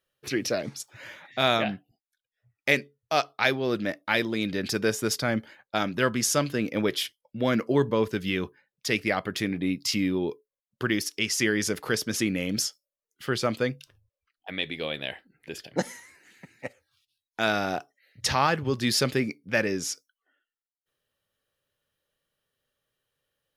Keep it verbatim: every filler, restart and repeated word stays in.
three times. Um, yeah. And uh, I will admit, I leaned into this this time. Um, there'll be something in which one or both of you take the opportunity to produce a series of Christmassy names for something. I may be going there this time. uh, Todd will do something that is